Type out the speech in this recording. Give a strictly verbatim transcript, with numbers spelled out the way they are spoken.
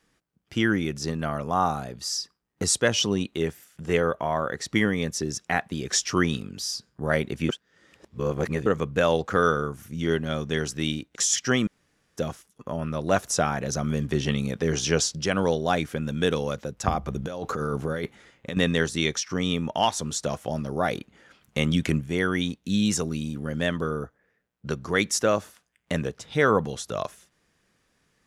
periods in our lives, especially if there are experiences at the extremes, right? If you have a bell curve, you know, there's the extreme stuff on the left side as I'm envisioning it. There's just general life in the middle at the top of the bell curve, right? And then there's the extreme awesome stuff on the right. And you can very easily remember the great stuff and the terrible stuff